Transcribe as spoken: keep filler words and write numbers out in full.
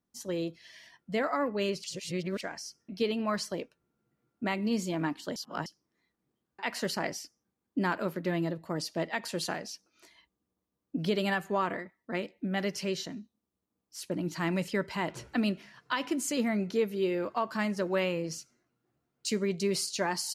there are ways to reduce stress, getting more sleep, magnesium, actually, exercise, not overdoing it, of course, but exercise, getting enough water, right? Meditation, spending time with your pet. I mean, I could sit here and give you all kinds of ways to reduce stress